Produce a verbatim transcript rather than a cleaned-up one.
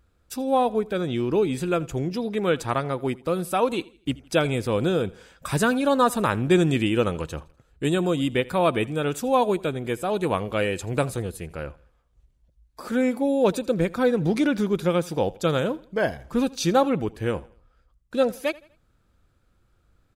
수호하고 있다는 이유로 이슬람 종주국임을 자랑하고 있던 사우디 입장에서는 가장 일어나선 안 되는 일이 일어난 거죠. 왜냐면 이 메카와 메디나를 수호하고 있다는 게 사우디 왕가의 정당성이었으니까요. 그리고 어쨌든 메카에는 무기를 들고 들어갈 수가 없잖아요. 네. 그래서 진압을 못해요. 그냥 색